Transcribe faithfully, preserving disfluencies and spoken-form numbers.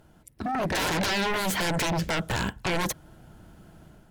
Oh my god, I always have dreams about that all the time.